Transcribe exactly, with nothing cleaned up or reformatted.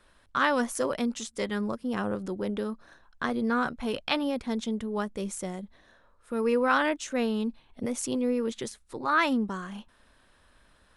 I was so interested in looking out of the window, I did not pay any attention to what they said, for we were on a train and the scenery was just flying by.